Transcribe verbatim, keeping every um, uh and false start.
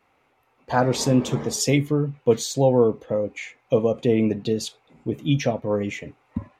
Patterson took the safer but slower approach of updating the disk with each operation.